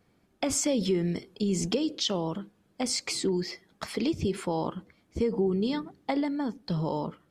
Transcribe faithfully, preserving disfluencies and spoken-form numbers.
Asagem yezga yeččur, aseksut qbel-it ifuṛ, taguni alamma d ṭṭuḥur.